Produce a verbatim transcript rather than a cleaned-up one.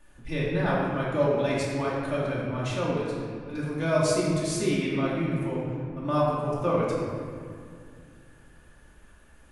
Appeared now with my gold lace and white coat over my shoulders, the little girl seemed to see in my uniform a mark of authority.